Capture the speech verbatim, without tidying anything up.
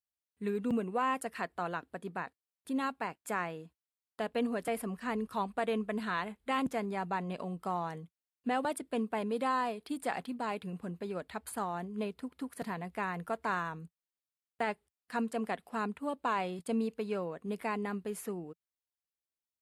หรือดูเหมือนว่าจะขัดต่อหลักปฏิบัติที่น่าแปลกใจแต่เป็นหัวใจสำคัญของประเด็นปัญหาด้านจรรยาบรรณในองค์กรแม้ว่าจะเป็นไปไม่ได้ที่จะอธิบายถึงผลประโยชน์ทับซ้อนในทุกๆสถานการณ์ก็ตามแต่คำจำกัดความทั่วไปจะมีประโยชน์ในการนำไปสู่